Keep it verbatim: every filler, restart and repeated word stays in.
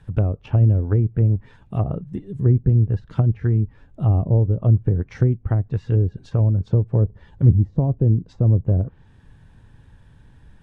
about China raping, uh, the, raping this country, uh, all the unfair trade practices, and so on and so forth. I mean, he softened some of that